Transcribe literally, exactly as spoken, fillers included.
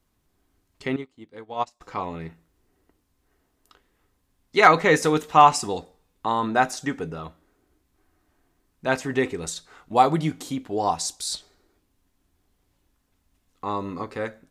Can you keep a wasp colony? Yeah, okay, so it's possible. Um, that's stupid, though. That's ridiculous. Why would you keep wasps? Um, okay.